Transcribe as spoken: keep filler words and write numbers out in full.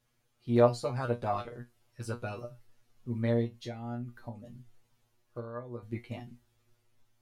He also had a daughter, Isabella, who married John Comyn, Earl of Buchan.